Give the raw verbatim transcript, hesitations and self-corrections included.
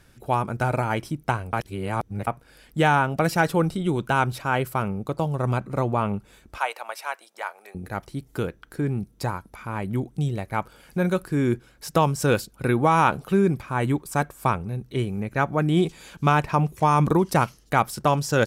ความอันตรายที่ต่างกันนะครับอย่างประชาชนที่อยู่ตามชายฝั่งก็ต้องระมัดระวังภัยธรรมชาติอีกอย่างหนึ่งครับที่เกิดขึ้นจากพายุนี่แหละครับนั่นก็คือ Storm Surge หรือว่าคลื่นพายุซัดฝั่งนั่นเองนะครับวันนี้มาทำความรู้จักกับ Storm Surge